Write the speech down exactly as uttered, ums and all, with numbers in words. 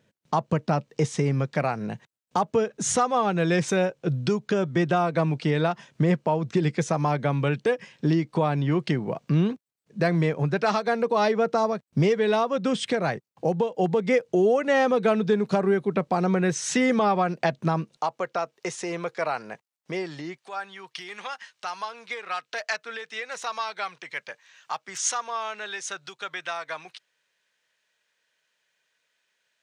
අපටත් එසේම කරන්න. අප සමාන ලෙස දුක බෙදාගමු කියලා මේ පෞද්ගලික සමාගම්වලට ලී කුවාන් යූ කිව්වා. දැන් මේ හොඳට අහගන්නකෝ ආයිවතාවක්. මේ වෙලාව දුෂ්කරයි. ඔබ ඔබගේ ඕනෑම ගනුදෙනු කරුවෙකුට පනමන සීමාවන් ඇත්නම් අපටත් එසේම කරන්න. මේ ලී කුවාන් යූ කියනවා තමන්ගේ රට ඇතුලේ තියෙන සමාගම් ටිකට අපි සමාන ලෙස දුක බෙදාගමු.